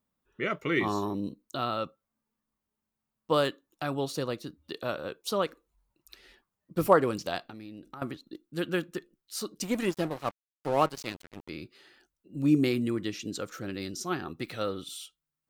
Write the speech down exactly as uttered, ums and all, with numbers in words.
Yeah, please. Um, uh, but I will say, like, uh, so, like, before I go into that, I mean, obviously, there, there, there, so to give you an example of how broad this answer can be, we made new editions of Trinity and Scion because